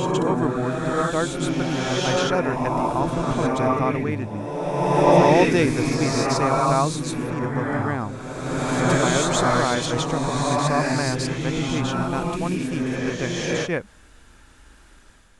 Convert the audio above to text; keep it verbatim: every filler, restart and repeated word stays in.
overboard into the darkness beneath, I shuddered at the awful plunge I thought awaited me. For all day the fleet had sailed thousands of feet above the ground. To my utter surprise, I struck upon a soft mass of vegetation not twenty feet from the deck of the ship.